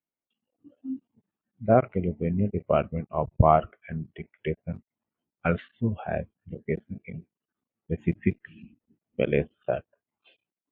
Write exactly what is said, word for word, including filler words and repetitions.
The California Department of Parks and Recreation also has locations in Pacific Palisades.